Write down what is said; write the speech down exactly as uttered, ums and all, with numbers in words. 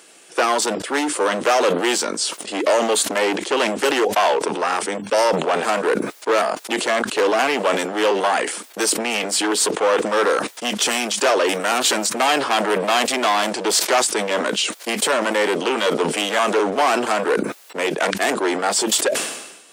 two thousand three for invalid reasons. He almost made killing video out of Laughing Bob one hundred. Bruh, you can't kill anyone in real life. This means you support murder. He changed L A Mansion's nine hundred ninety-nine to disgusting image. He terminated Luna the V under one hundred. Made an angry message to